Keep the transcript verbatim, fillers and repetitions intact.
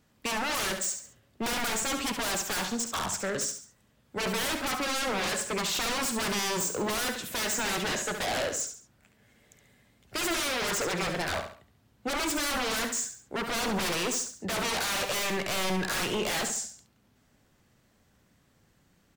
The awards, known by some people as fashion's Oscars, were very popular awards because shows were these large, fair-sized affairs. These are the awards that were given out. Women's Wear Awards were called Winnies, W I N N I E S.